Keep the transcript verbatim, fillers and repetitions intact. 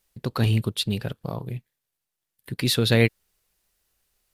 तो कहीं कुछ नहीं कर पाओगे, क्योंकि सोसाइटी